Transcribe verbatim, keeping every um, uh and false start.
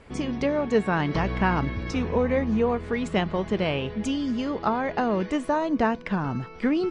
to duro design dot com to order your free sample today. D U R O design dot com. Green